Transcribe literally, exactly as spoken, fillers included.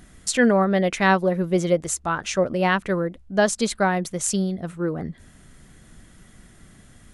Mister Norman, a traveler who visited the spot shortly afterward, thus describes the scene of ruin.